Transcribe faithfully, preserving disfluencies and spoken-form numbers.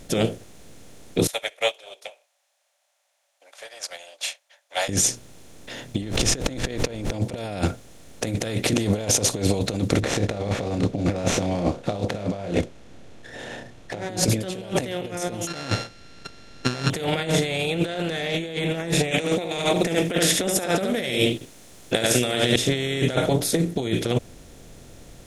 Então, o subproduto, infelizmente. Mas e o que você tem feito aí então para tentar equilibrar essas coisas, voltando para o que você estava falando com relação ao, ao trabalho? Tá Ah, conseguindo tirar estamos tempo para uma, descansar? tem uma agenda, né? E aí na agenda eu coloco o tempo para descansar também. Né? Senão a gente dá curto-circuito.